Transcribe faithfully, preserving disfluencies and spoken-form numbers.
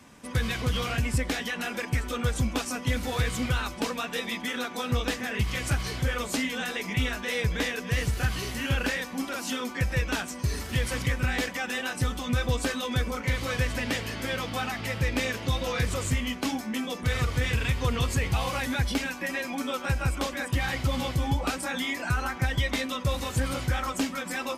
Pendejos lloran y se callan al ver que esto no es un pasatiempo, es una forma de vivir la cual no deja riqueza, pero sí la alegría de ver, de estar y la reputación que te das. Piensas que traer cadenas y autos nuevos es lo mejor que puedes tener, pero para qué tener todo eso si ni tú mismo pero te reconoce. Ahora imagínate en el mundo tantas copias que hay como tú al salir a la calle viendo todos esos carros influenciados